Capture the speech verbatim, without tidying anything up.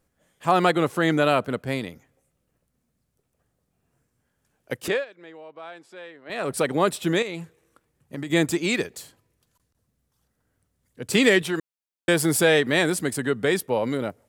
How am I going to frame that up in a painting? A kid may walk by and say, man, it looks like lunch to me, and begin to eat it. A teenager may this and say, man, this makes a good baseball. I'm going to